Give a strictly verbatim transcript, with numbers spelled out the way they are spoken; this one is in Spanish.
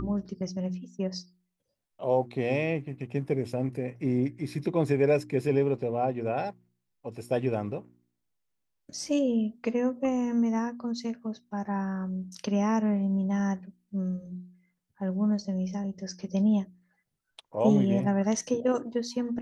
múltiples beneficios. Ok, qué, qué, qué interesante. ¿Y, y si tú consideras que ese libro te va a ayudar o te está ayudando? Sí, creo que me da consejos para mm, crear o eliminar mm, algunos de mis hábitos que tenía. Oh, muy Y la bien. verdad es que yo, yo siempre